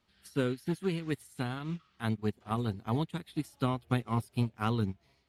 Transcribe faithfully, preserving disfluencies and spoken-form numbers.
So since we're here with Sam and with Alan, I want to actually start by asking Alan